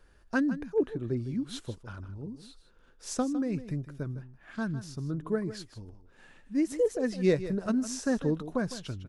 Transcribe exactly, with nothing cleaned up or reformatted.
Undoubtedly useful animals. Some may think them handsome and graceful. This is as yet an unsettled question.